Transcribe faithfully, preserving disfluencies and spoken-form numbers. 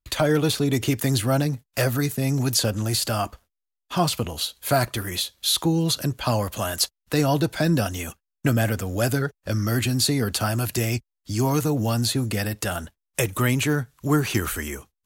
tirelessly to keep things running, everything would suddenly stop. Hospitals, factories, schools, and power plants, they all depend on you. No matter the weather, emergency, or time of day, you're the ones who get it done. At Grainger, we're here for you